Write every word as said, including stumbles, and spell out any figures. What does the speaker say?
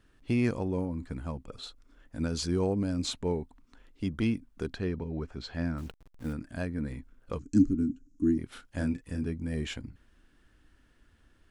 He alone can help us. And as the old man spoke, he beat the table with his hand in an agony of impotent grief and indignation.